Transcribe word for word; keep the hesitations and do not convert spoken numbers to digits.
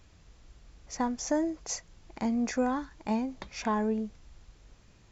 Samson andria and Charle